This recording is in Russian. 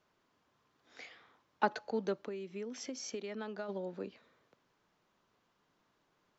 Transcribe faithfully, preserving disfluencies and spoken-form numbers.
откуда появился сиреноголовый